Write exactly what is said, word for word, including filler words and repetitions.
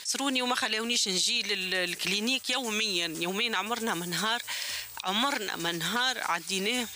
صروني وما خلاونيش نجي للكلينيك يوميا يوميا. عمرنا من نهار عمرنا من نهار عديناه